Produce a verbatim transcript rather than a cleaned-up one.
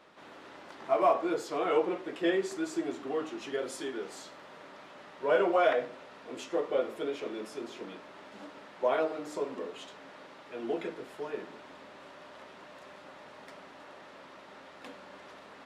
How about this, huh? I open up the case. This thing is gorgeous. You got to see this. Right away, I'm struck by the finish on this instrument. Violin sunburst. And look at the flame.